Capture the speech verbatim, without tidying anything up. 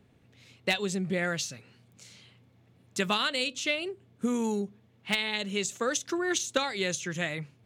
that was embarrassing. Devon Achane, who had his first career start yesterday,